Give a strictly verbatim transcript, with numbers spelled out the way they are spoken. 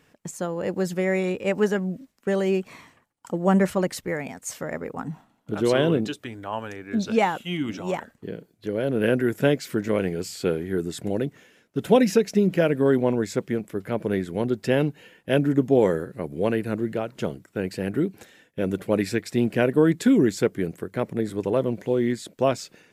So it was very, it was a really a wonderful experience for everyone. Well, Joanne, and just being nominated is a yeah, huge honor. Yeah. yeah, Joanne and Andrew, thanks for joining us uh, here this morning. The twenty sixteen Category one recipient for companies one to ten, Andrew DeBoer of one eight hundred got junk. Thanks, Andrew. And the twenty sixteen Category two recipient for companies with eleven employees plus,